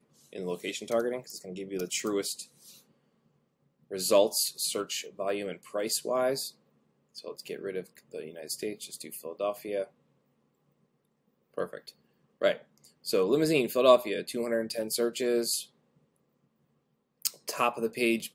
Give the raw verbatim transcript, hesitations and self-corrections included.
in location targeting, because it's going to give you the truest results, search volume and price wise. So let's get rid of the United States, just do Philadelphia. Perfect. Right. So limousine, Philadelphia, two hundred ten searches. Top of the page